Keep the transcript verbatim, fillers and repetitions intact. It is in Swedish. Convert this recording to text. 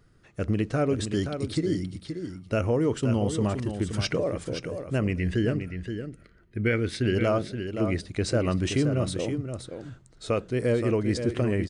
Att militärlogistik i krig, krig, där har du också någon som aktivt vill förstöra för dig, nämligen din fiende. Din fiende. Det behöver civila, civila logistiker sällan bekymra sig om. Så att det är i logistisk planering